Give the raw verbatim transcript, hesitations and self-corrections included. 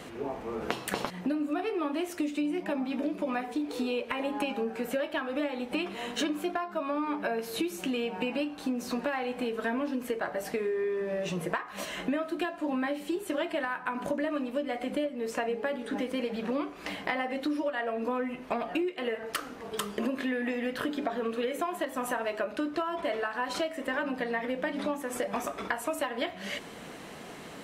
Donc vous m'avez demandé ce que j'utilisais comme biberon pour ma fille qui est allaitée. Donc c'est vrai qu'un bébé allaité, je ne sais pas comment euh, sucent les bébés qui ne sont pas allaités. Vraiment je ne sais pas parce que je ne sais pas. Mais en tout cas pour ma fille, c'est vrai qu'elle a un problème au niveau de la tétée. Elle ne savait pas du tout téter les biberons. Elle avait toujours la langue en, en U. Elle, donc le, le, le truc qui partait dans tous les sens. Elle s'en servait comme totote, elle l'arrachait, et cetera. Donc elle n'arrivait pas du tout à s'en servir.